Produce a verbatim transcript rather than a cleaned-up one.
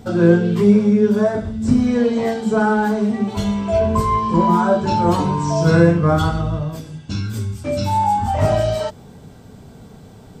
Wie Reptilien sein, wo haltet uns schön warm.